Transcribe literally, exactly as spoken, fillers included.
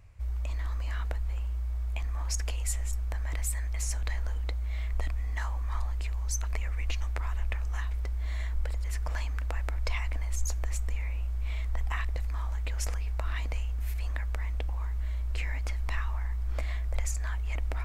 In homeopathy, in most cases, the medicine is so dilute that no molecules of the original product are left, but it is claimed by protagonists of this theory that active molecules leave behind a fingerprint or curative power that is not yet